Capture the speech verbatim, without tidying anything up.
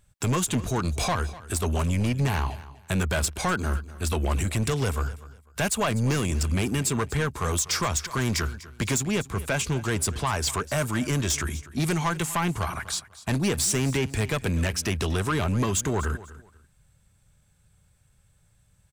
The most important part is the one you need now, and the best partner is the one who can deliver. That's why millions of maintenance and repair pros trust Grainger, because we have professional-grade supplies for every industry, even hard-to-find products. And we have same-day pickup and next-day delivery on most orders.